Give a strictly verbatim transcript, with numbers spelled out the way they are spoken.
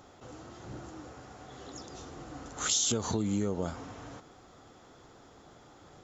все хуево